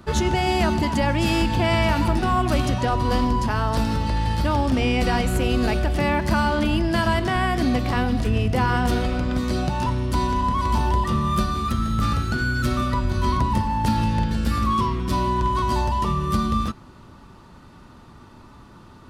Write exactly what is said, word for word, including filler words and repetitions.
Antrim Bay up to Derry Quay and from Galway to Dublin town. No maid I seen like the fair Colleen that I met in the County Down.